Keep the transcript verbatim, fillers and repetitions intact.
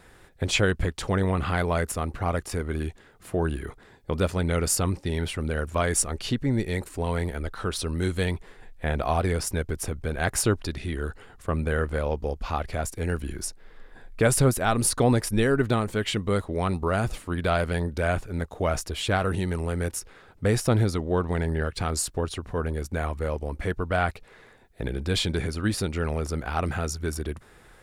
and cherry-pick twenty-one highlights on productivity for you. You'll definitely notice some themes from their advice on keeping the ink flowing and the cursor moving, and audio snippets have been excerpted here from their available podcast interviews. Guest host Adam Skolnick's narrative nonfiction book, One Breath, Freediving, Death, and the Quest to Shatter Human Limits, based on his award-winning New York Times sports reporting, is now available in paperback. And in addition to his recent journalism, Adam has visited